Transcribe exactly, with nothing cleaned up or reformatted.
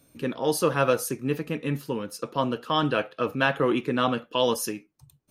can also have a significant influence upon the conduct of macroeconomic policy.